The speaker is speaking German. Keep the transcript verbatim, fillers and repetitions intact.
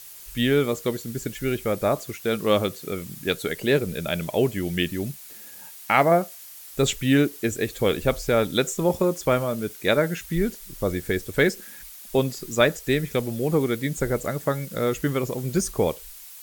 Spiel, was, glaube ich, so ein bisschen schwierig war darzustellen oder halt äh, ja zu erklären in einem Audiomedium. Aber das Spiel ist echt toll. Ich habe es ja letzte Woche zweimal mit Gerda gespielt, quasi Face-to-Face. Und seitdem, ich glaube Montag oder Dienstag hat es angefangen, äh, spielen wir das auf dem Discord.